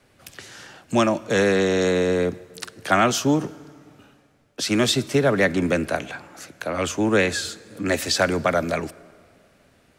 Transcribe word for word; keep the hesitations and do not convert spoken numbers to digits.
Bueno, eh, Canal Sur, si no existiera, habría que inventarla. Canal Sur es necesario para Andalucía.